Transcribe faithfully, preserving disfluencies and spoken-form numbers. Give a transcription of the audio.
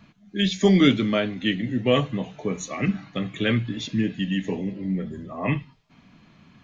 Ich funkelte meinen Gegenüber noch kurz an, dann klemmte ich mir die Lieferung unter den Arm.